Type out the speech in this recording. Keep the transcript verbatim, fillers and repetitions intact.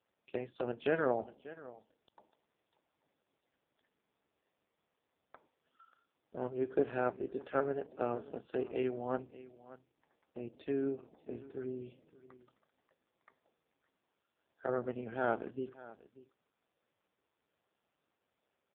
Okay, so in general, in general um, you could have the determinant of, let's say, A one, A two, A three, however many you have, is equal